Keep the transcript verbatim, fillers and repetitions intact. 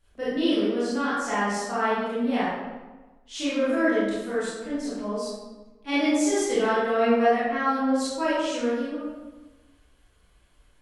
But Neely was not satisfied even yet. She reverted to first principles and insisted on knowing whether Alan was quite sure he would